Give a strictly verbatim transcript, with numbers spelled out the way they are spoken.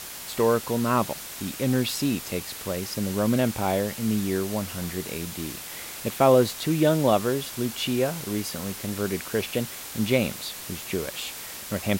Historical novel. The Inner Sea takes place in the Roman Empire in the year one hundred A D. It follows two young lovers, Lucia, a recently converted Christian, and James, who's Jewish. Northampton